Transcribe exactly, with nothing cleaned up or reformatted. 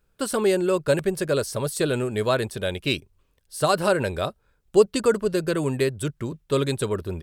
రక్త సమయంలో కనిపించగల సమస్యలను నివారించడానికి సాధారణంగా పొత్తికడుపు దగ్గర ఉండే జుట్టు తొలగించబడుతుంది.